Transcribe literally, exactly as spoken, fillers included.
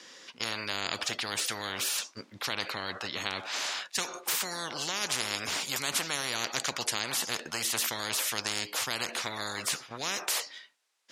in uh, a particular store's credit card that you have. So for lodging, you've mentioned Marriott a couple times, at least as far as for the credit cards. What